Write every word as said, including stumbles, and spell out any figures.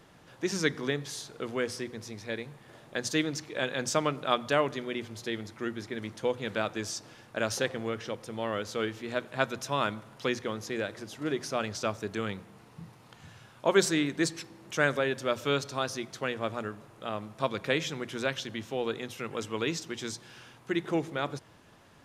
This is a glimpse of where sequencing is heading. And Stephen's, and, and someone, um, Daryl Dinwiddie from Stephen's group is going to be talking about this at our second workshop tomorrow. So if you have, have the time, please go and see that, because it's really exciting stuff they're doing. Obviously, this tr translated to our first HiSeq twenty-five hundred um, publication, which was actually before the instrument was released, which is pretty cool from our perspective.